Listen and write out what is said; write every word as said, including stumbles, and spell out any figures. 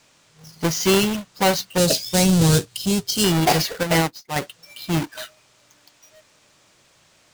The C plus plus framework Qt is pronounced like cute.